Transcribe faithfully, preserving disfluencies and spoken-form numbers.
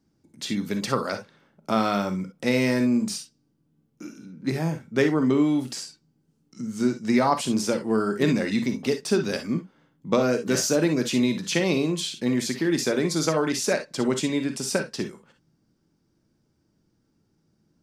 to Ventura. Um, and yeah, they removed the the options that were in there. You can get to them, but the yeah. setting that you need to change in your security settings is already set to what you needed to set to.